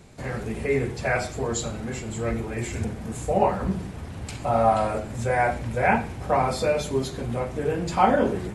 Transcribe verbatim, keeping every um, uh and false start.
apparently hated Task Force on Emissions Regulation Reform, uh, that that process was conducted entirely